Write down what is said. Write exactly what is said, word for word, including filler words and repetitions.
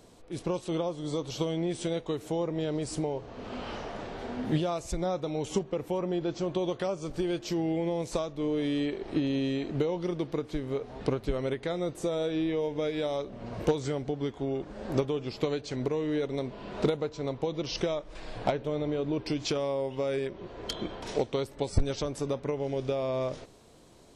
Iz prostog razloga zato što oni nisu u nekoj formi, a mi smo, ja se nadam, u super formi i da ćemo to dokazati već u Novom Sadu i, i Beogradu protiv, protiv Amerikanaca i ovaj, ja pozivam publiku da dođu što većem broju jer nam treba će nam podrška, a i to nam je odlučujuća, ovaj, to jest poslednja šansa da probamo da